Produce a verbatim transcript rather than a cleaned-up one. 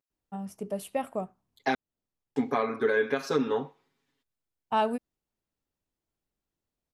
Enfin, c'était pas super, quoi. Ah, on parle de la même personne, non? Ah oui,